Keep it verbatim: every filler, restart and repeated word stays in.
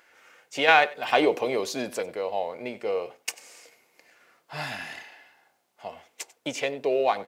其他还有朋友是整个吼那个，唉，好一千多万